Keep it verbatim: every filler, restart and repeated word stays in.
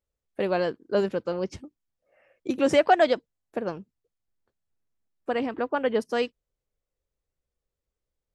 pero igual lo, lo disfruto mucho. Inclusive cuando yo, perdón, por ejemplo, cuando yo estoy